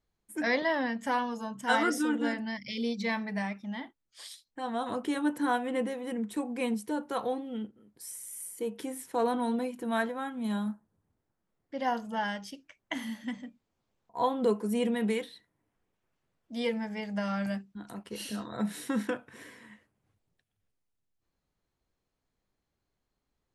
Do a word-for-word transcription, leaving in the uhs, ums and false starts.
Öyle mi? Tamam, o zaman tarih Ama dur dur. sorularını eleyeceğim bir dahakine. Tamam, okey ama tahmin edebilirim. Çok gençti. Hatta on sekiz falan olma ihtimali var mı ya? Biraz daha açık. on dokuz, yirmi bir. yirmi bir doğru. Ha, okey tamam.